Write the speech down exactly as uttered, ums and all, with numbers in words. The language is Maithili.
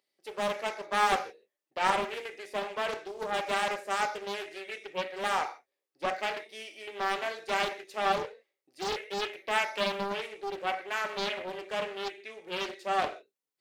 वर्षक बाद डार्विन दिसंबर दू हजार सात में जीवित भेटलाह, जखन कि ई मानल जाइत छल जे एकटा कैनोइंग दुर्घटना में हुनकर मृत्यु भेल छल।